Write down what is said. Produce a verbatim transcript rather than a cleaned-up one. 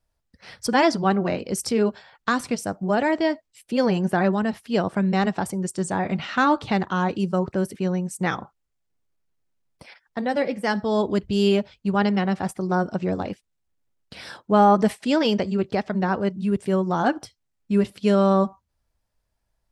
So that is one way, is to ask yourself, what are the feelings that I want to feel from manifesting this desire, and how can I evoke those feelings now? Another example would be, you want to manifest the love of your life. Well, the feeling that you would get from that would, you would feel loved. You would feel